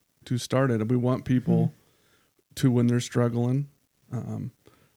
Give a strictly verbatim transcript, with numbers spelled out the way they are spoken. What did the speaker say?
to start it. We want people mm-hmm. to, when they're struggling, um,